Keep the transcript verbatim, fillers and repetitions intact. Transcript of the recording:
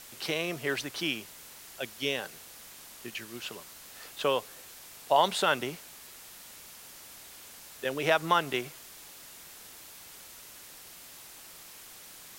He came, here's the key, again to Jerusalem. So Palm Sunday, then we have Monday,